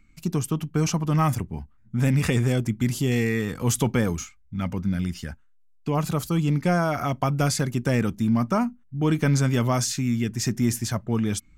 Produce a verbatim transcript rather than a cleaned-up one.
και το οστό του πέους από τον άνθρωπο. Δεν είχα ιδέα ότι υπήρχε οστοπέους, να πω την αλήθεια. Το άρθρο αυτό γενικά απαντά σε αρκετά ερωτήματα. Μπορεί κανείς να διαβάσει για τις αιτίες της απώλειας